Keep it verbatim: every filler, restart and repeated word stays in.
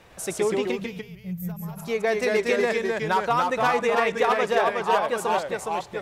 security के इंतजाम किए गए थे लेकिन नाकाम दिखाई दे रहा है, क्या वजह है आपके समझते समझते